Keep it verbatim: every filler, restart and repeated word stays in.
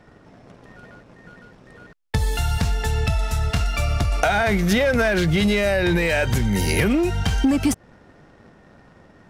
А где наш гениальный админ? Напис...